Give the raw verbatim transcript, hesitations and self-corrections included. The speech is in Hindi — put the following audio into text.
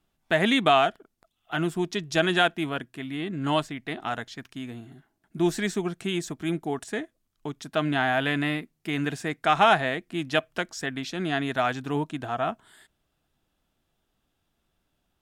पहली बार अनुसूचित जनजाति वर्ग के लिए नौ सीटें आरक्षित की गई हैं। दूसरी सुर्खी सुप्रीम कोर्ट से। उच्चतम न्यायालय ने केंद्र से कहा है कि जब तक सेडिशन यानी राजद्रोह की धारा